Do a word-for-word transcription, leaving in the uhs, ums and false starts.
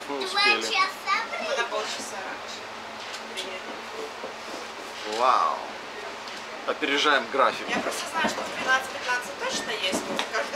Мы успели. Мы на полчаса раньше приехали. Вау. Опережаем график. Я просто знаю, что в двенадцать пятнадцать точно есть.